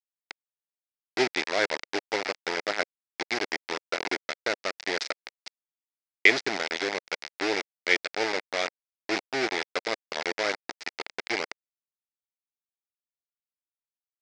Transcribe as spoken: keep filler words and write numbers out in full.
Tultiin laivan tukholmasta jo vähän hirvittuetta ylipäätään taktiassa. Ensimmäinen jonottaja huolitti meitä ollenkaan, kun kuuli, että matka oli vain yksitoista kilometriä.